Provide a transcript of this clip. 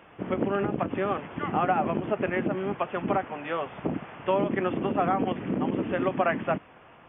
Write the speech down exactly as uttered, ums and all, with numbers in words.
Fue por una pasión. Ahora vamos a tener esa misma pasión para con Dios. Todo lo que nosotros hagamos, vamos a hacerlo para exaltar